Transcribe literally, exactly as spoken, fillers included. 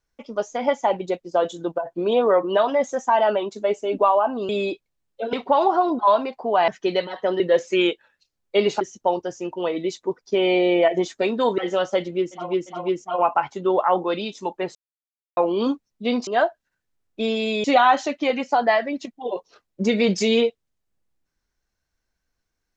que você recebe de episódios do Black Mirror não necessariamente vai ser igual a mim. E eu li quão randômico é. Fiquei debatendo ainda se eles fazem esse ponto assim com eles, porque a gente ficou em dúvida. Faziam essa divisão, divisão, divisão a partir do algoritmo, pessoal um, gente, e a gente acha que eles só devem, tipo, dividir